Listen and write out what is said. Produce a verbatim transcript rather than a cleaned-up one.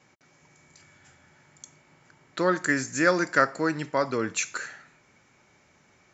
только сделай какой не подольчик